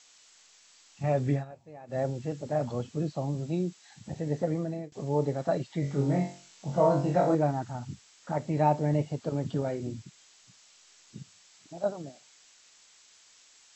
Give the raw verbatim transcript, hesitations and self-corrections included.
है बिहार से याद आया मुझे, पता है भोजपुरी सॉन्ग भी ऐसे, जैसे अभी मैंने वो देखा था स्ट्रीट टू में, पवन सिंह का कोई गाना था, काटी रात मैंने खेतों में क्यों आई नहीं, देखा तुमने?